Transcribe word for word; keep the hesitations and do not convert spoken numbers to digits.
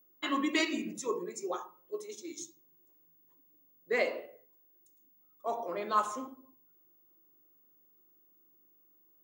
nínú bíbélì ibi tí obìnrin ti wà tó ti ń ṣe èṣù bẹ́ẹ̀ ọkùnrin la fún